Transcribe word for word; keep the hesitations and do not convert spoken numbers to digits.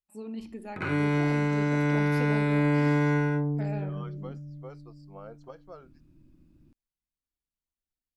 so nicht gesagt, dass ich eigentlich das Gleiche oder so. Ähm, ja, ich weiß, ich weiß, was du meinst. Manchmal